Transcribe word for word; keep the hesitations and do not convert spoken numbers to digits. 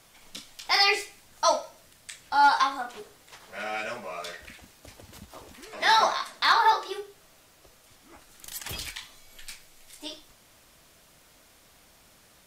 And there's... Oh. Uh, I'll help you. Uh, don't bother. No, I'll help you. See?